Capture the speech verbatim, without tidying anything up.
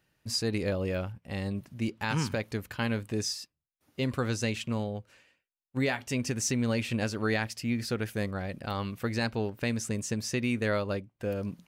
City earlier, and the aspect mm. of kind of this improvisational reacting to the simulation as it reacts to you sort of thing, right? Um, for example, famously in SimCity, there are like the